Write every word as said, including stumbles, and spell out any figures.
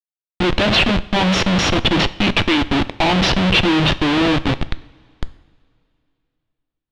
Industrial process such as heat treatment also change the world.